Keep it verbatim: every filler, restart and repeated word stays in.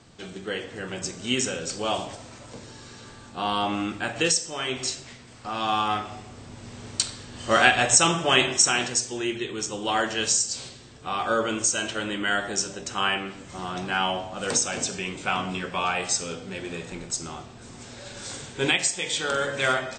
of the Great Pyramids at Giza as well. Um, at this point, uh, or at, at some point, scientists believed it was the largest uh, urban center in the Americas at the time. Uh, now other sites are being found nearby, so maybe they think it's not. The next picture, there are